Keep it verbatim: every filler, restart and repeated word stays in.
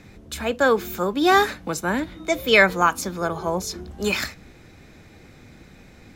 Trypophobia? What's that? The fear of lots of little holes. Yeah.